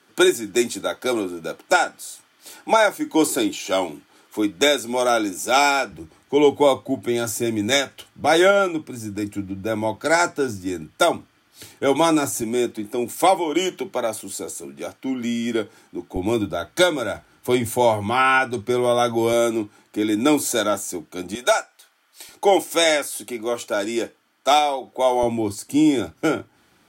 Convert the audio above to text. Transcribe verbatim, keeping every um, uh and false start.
presidente da Câmara dos Deputados, Maia ficou sem chão, foi desmoralizado, colocou a culpa em A C M Neto, baiano, presidente do Democratas de então. Elmar Nascimento, então favorito para a sucessão de Arthur Lira, no comando da Câmara, foi informado pelo alagoano que ele não será seu candidato. Confesso que gostaria, tal qual a mosquinha,